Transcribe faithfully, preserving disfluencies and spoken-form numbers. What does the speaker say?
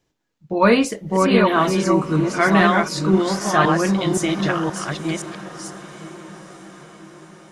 Boys' boarding houses include Parnell School, Selwyn, and Saint John's.